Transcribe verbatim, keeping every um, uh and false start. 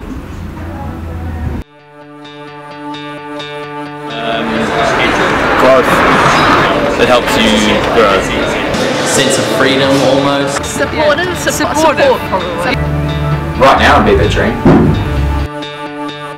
Um, growth that helps you grow. Sense of freedom almost. Supportive, yeah. support, support, probably. Right now would be the dream.